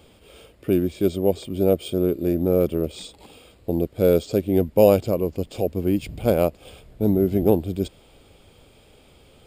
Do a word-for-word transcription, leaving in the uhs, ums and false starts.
Previous years the wasps have been absolutely murderous on the pairs, taking a bite out of the top of each pair and moving on to just